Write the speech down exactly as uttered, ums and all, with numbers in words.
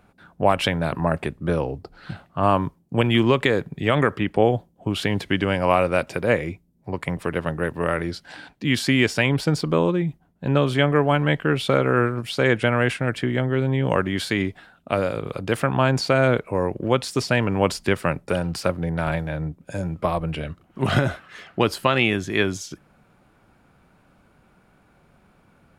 watching that market build. Um, when you look at younger people who seem to be doing a lot of that today, looking for different grape varieties, do you see a same sensibility in those younger winemakers that are, say, a generation or two younger than you? Or do you see a, a different mindset? Or what's the same and what's different than seventy-nine and, and Bob and Jim? What's funny is is